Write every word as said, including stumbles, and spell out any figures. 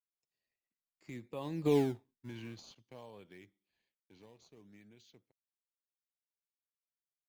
Kibongo Municipality is also a municipality.